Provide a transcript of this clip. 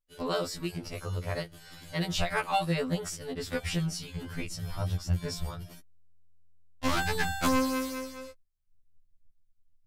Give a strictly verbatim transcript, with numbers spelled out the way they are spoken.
below so we can take a look at it. And then check out all the links in the description so you can create some projects like this one.